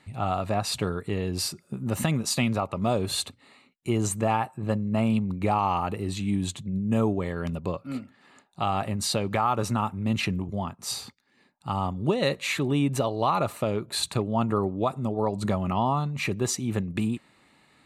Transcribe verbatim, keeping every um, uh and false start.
uh, of Esther is the thing that stands out the most is that the name God is used nowhere in the book. Mm. Uh, and so God is not mentioned once, um, which leads a lot of folks to wonder what in the world's going on. Should this even be